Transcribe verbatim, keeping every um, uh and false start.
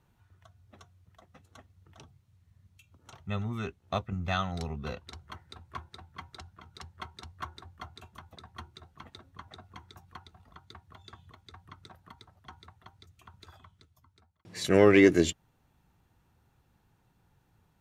Now move it up and down a little bit. So in order to get this